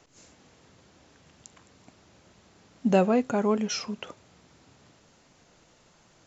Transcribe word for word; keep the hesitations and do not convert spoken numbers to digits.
давай король и шут